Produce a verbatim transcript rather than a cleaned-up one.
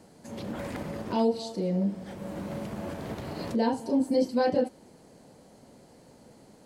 Aufstehen. Lasst uns nicht weiter